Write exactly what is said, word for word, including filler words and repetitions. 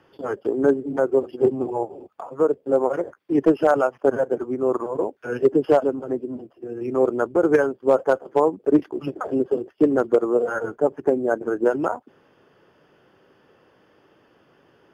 ናቸው። እነዚህ ነገሮች ደግሞ አቨርት ለማድረግ የተሻለ አስተዳደር ቢኖር ኖሮ የተሻለ ማኔጅመንት ይኖር ነበር። ቢያንስ ባታጠፋውም ሪስኩ ሊቀንሰው ይችል ነበር በከፍተኛ ደረጃና